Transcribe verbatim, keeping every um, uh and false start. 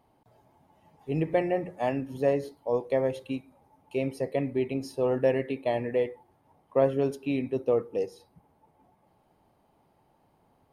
Independent Andrzej Olechowski came second, beating Solidarity candidate Krzaklewski into third place.